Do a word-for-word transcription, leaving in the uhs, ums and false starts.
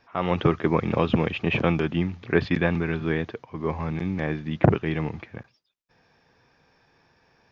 همانطور که با این آزمایش نشان دادیم، رسیدن به رضایت آگاهانه نزدیک به غیر ممکن است.